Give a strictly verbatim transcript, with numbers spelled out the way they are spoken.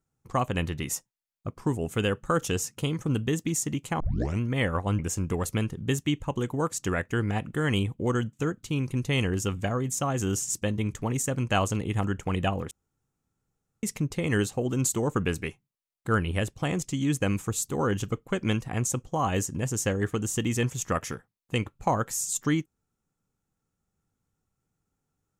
profit entities. Approval for their purchase came from the Bisbee City Council. One mayor on this endorsement, Bisbee Public Works Director Matt Gurney ordered thirteen containers of varied sizes, spending twenty-seven thousand eight hundred twenty dollars. These containers hold in store for Bisbee. Gurney has plans to use them for storage of equipment and supplies necessary for the city's infrastructure. Think parks, streets,